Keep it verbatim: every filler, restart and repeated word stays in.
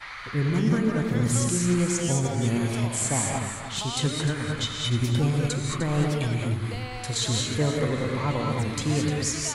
Remembering the mysterious old man had said, she took courage and began to pray and weep till she filled the little bottle with tears.